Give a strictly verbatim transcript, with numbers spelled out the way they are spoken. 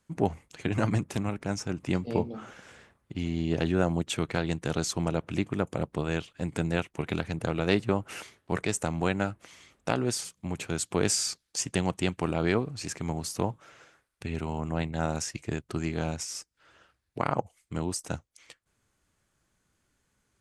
tiempo, genuinamente no alcanza el Sí, tiempo no. y ayuda mucho que alguien te resuma la película para poder entender por qué la gente habla de ello, por qué es tan buena. Tal vez mucho después, si tengo tiempo, la veo, si es que me gustó, pero no hay nada así que tú digas, wow, me gusta.